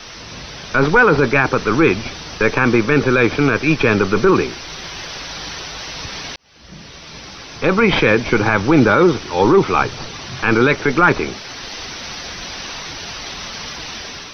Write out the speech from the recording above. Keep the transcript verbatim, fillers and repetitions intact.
As well as a gap at the ridge, there can be ventilation at each end of the building. Every shed should have windows or roof lights and electric lighting.